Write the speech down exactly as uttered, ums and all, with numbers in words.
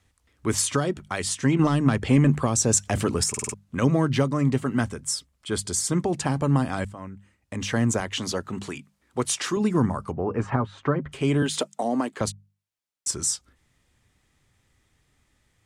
With Stripe, I streamlined my payment process effortlessly. No more juggling different methods. Just a simple tap on my iPhone, and transactions are complete. What's truly remarkable is how Stripe caters to all my customers.